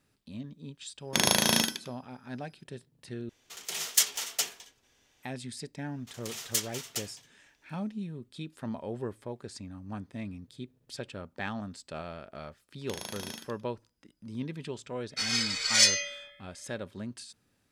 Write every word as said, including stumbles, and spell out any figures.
in each story. So I, I'd like you to, to, as you sit down to, to write this, how do you keep from over-focusing on one thing and keep such a balanced uh, uh, feel for, for both the individual stories and the entire uh, set of linked